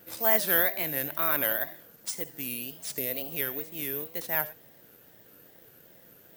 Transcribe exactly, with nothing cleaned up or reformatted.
pleasure and an honor to be standing here with you this afternoon.